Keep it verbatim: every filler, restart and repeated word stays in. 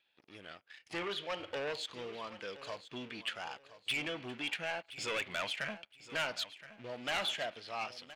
You know, there was one old school one though called Booby Trap. Do you know Booby Trap? Is it like Mousetrap? No, it's well, Mousetrap is awesome.